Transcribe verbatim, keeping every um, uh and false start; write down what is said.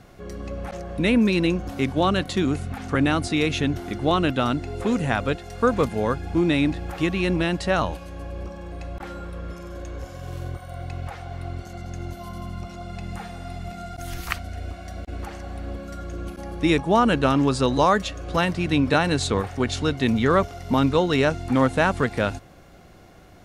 Name meaning, iguana tooth, pronunciation, iguanodon, food habit, herbivore, who named, Gideon Mantell. The iguanodon was a large, plant-eating dinosaur which lived in Europe, Mongolia, North Africa,